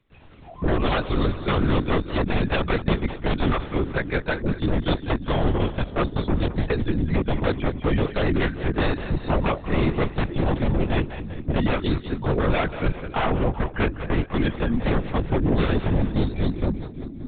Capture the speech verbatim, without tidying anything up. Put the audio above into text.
Sur le sol, l'odeur tiède d'abat délictueux de leur feu, Zagata continue de s'étendre. À soixante-dix-sept lignes de voitures Toyota et Mercedes sont rappelées dans cette journée. Yaris, Corolla, Audi, Complete, et une famille en symphonie.